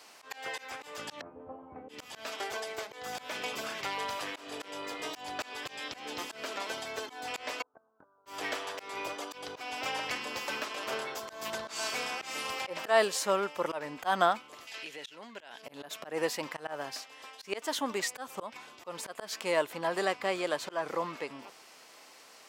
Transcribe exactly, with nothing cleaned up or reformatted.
Entra el sol por la ventana y deslumbra en las paredes encaladas. Si echas un vistazo, constatas que al final de la calle las olas rompen